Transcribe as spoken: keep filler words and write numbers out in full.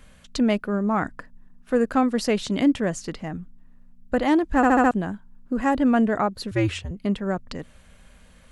to make a remark, for the conversation interested him, but Anna Pavlovna, who had him under observation, interrupted.